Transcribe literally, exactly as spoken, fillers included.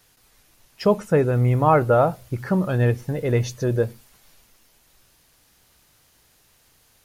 Çok sayıda mimar da yıkım önerisini eleştirdi.